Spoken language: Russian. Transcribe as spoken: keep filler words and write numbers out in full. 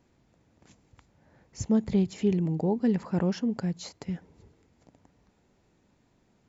смотреть фильм гоголь в хорошем качестве